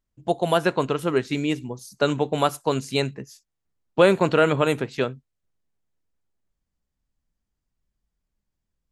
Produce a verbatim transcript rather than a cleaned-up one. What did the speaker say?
un poco más de control sobre sí mismos, están un poco más conscientes. Pueden controlar mejor la infección.